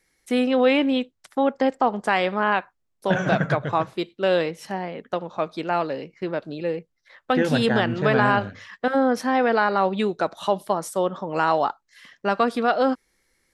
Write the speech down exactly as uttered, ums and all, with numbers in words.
จริงอุ้ยอันนี้พูดได้ตรงใจมากตรงแบบกับความฟิตเลยใช่ตรงกับความคิดเราเลยคือแบบนี้เลยบางทีเชื่อเหมือนเหมือนกันใช่ไหมเวลาเออใช่เวลาเราอยู่กับคอมฟอร์ z โซนของเราอ่ะเราก็คิดว่าเออ